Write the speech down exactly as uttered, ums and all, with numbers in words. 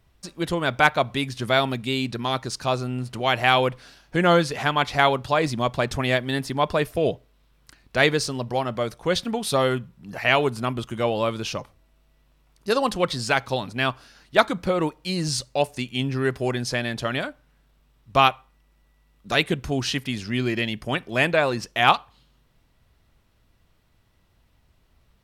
We're talking about backup bigs, JaVale McGee, DeMarcus Cousins, Dwight Howard. Who knows how much Howard plays? He might play twenty-eight minutes. He might play four. Davis and LeBron are both questionable, so Howard's numbers could go all over the shop. The other one to watch is Zach Collins. Now, Jakob Poeltl is off the injury report in San Antonio, but they could pull shifties really at any point. Landale is out.